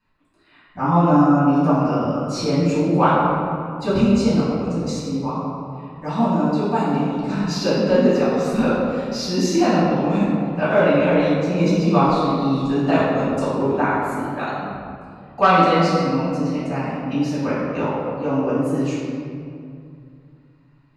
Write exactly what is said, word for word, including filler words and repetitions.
然后呢，你懂得前主管就听见了我们这个希望，然后呢，就扮演一个神灯的角色，实现了我们的二零二一今年新计划之一，就是带我们走入大自然。关于这件事情，我们之前在 Instagram 有用文字